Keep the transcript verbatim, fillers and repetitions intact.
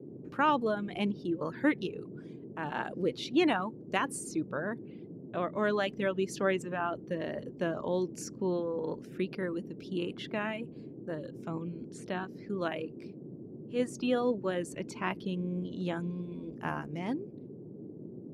problem and he will hurt you, uh, which, you know, that's super. Or, or like there'll be stories about the the old school freaker with the P H guy, the phone stuff, who like his deal was attacking young uh, men